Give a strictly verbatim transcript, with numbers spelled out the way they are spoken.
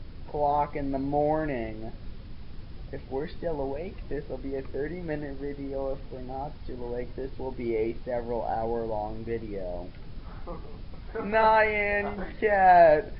o'clock in the morning. If we're still awake, this will be a thirty minute video. If we're not still awake, this will be a several hour long video. Nyan cat.